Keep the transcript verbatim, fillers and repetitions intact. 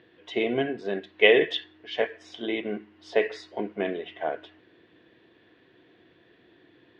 Themen sind Geld, Geschäftsleben, Sex und Männlichkeit.